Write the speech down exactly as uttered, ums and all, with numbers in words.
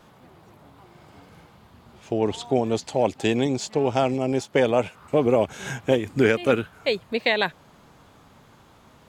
Får Skånes taltidning stå här när ni spelar? Vad bra. Hej, du heter? Hej, Michaela.